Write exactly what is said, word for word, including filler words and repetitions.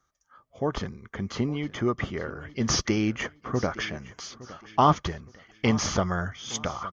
Horton continued to appear in stage productions, often in summer stock.